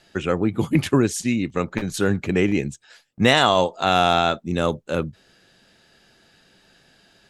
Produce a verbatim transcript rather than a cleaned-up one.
are we going to receive from concerned Canadians? Now, uh, you know, uh,